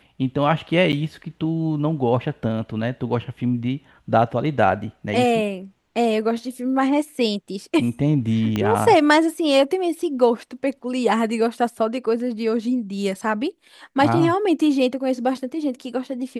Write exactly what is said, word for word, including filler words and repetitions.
Então acho que é isso que tu não gosta tanto, né? Tu gosta de filme de, da atualidade, não é isso? É, é, eu gosto de filmes mais recentes. Entendi. Não Ah, sei, mas assim, eu tenho esse gosto peculiar de gostar só de coisas de hoje em dia, sabe? Mas tem ah, realmente gente, eu conheço bastante gente que gosta de